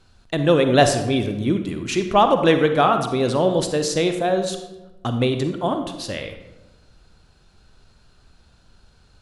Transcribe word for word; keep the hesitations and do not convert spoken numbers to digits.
And knowing less of me than you do, she probably regards me as almost as safe as a maiden aunt, say.